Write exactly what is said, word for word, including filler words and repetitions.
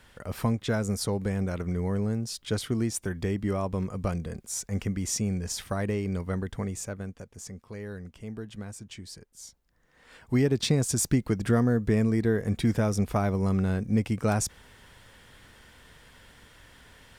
a funk, jazz, and soul band out of New Orleans, just released their debut album, Abundance, and can be seen this Friday, November twenty-seventh at the Sinclair in Cambridge, Massachusetts. We had a chance to speak with drummer, bandleader, and two thousand five alumna Nikki Glass.